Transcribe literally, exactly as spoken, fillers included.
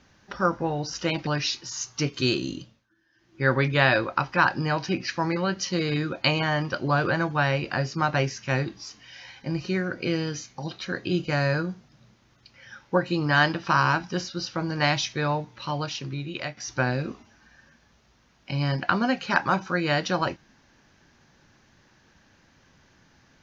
purple Stamplish Sticky. Here we go. I've got Nail Tech's Formula two and Low and Away as my base coats. And here is Alter Ego, working nine to five. This was from the Nashville Polish and Beauty Expo. And I'm going to cap my free edge. I like